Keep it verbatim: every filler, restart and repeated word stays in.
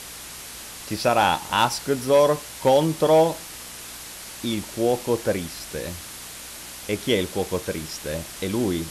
Ci sarà Askzor contro il cuoco triste. E chi è il cuoco triste? È lui,